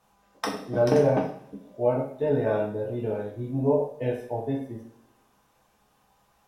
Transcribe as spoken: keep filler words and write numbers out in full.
Galdera, kuartelean berriro egingo ez ote zizun?